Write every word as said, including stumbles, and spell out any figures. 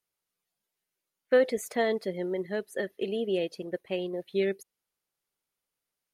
Voters turned to him in hopes of alleviating the pain of Europe's